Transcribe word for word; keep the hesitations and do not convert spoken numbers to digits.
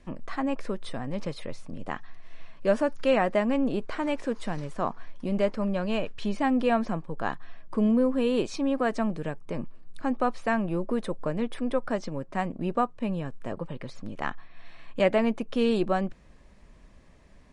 탄핵소추안을 제출했습니다. 여섯 개 야당은 이 탄핵소추안에서 윤 대통령의 비상계엄 선포가 국무회의 심의과정 누락 등 헌법상 요구 조건을 충족하지 못한 위법 행위였다고 밝혔습니다. 야당은 특히 이번